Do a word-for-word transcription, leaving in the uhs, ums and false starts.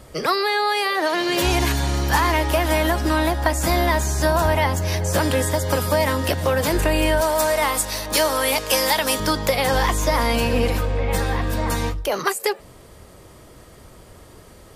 No me voy a dormir para que el reloj no le pasen las horas. Sonrisas por fuera aunque por dentro lloras. Yo voy a quedarme y tú te vas a ir. ¿Qué más te